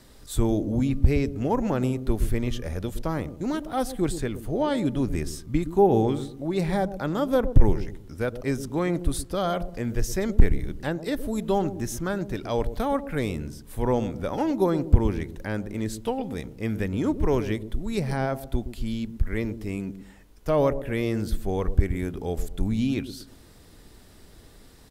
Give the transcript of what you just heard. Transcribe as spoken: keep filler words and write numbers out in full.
So we paid more money to finish ahead of time. You might ask yourself, why you do this? Because we had another project that is going to start in the same period, and if we don't dismantle our tower cranes from the ongoing project and install them in the new project, we have to keep renting tower cranes for a period of two years.